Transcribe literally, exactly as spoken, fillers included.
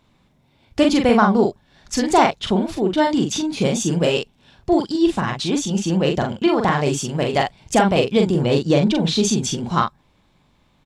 根据备忘录，存在重复专利侵权行为、不依法执行行为等六大类行为的，将被认定为严重失信情况。